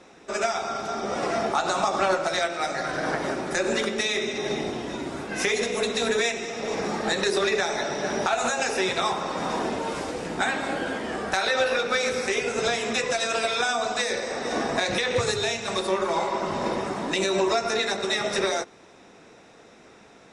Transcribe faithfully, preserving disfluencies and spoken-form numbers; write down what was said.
அந்த அம்மா அப்படின்னா தலையாடுறாங்க. தெரிஞ்சுக்கிட்டு செய்து முடித்து விடுவேன் என்று சொல்லிட்டாங்க. அதுதாங்க செய்யணும். தலைவர்கள் போய் செய்யறதுல இந்திய தலைவர்கள் எல்லாம் வந்து கேட்பதில்லை நம்ம சொல்றோம். நீங்க உங்களுக்கு தெரியும், நான் துணை அமைச்சர்